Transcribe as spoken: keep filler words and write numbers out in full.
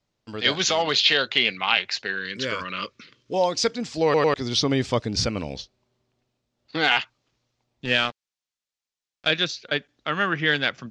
It was game. always Cherokee in my experience yeah. growing up. Well, except in Florida, because there's so many fucking Seminoles. Yeah. Yeah. I just, I, I remember hearing that from